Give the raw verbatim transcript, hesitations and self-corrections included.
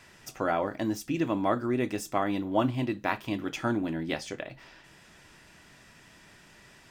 per hour and the speed of a Margarita Gasparian one-handed backhand return winner yesterday.